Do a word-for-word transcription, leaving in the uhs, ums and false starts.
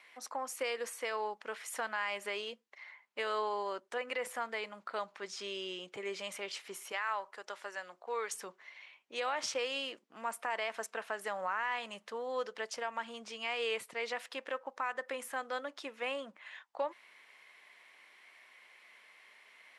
uns conselhos seus profissionais aí. Eu tô ingressando aí num campo de inteligência artificial, que eu tô fazendo um curso, e eu achei umas tarefas para fazer online e tudo, para tirar uma rendinha extra, e já fiquei preocupada pensando ano que vem como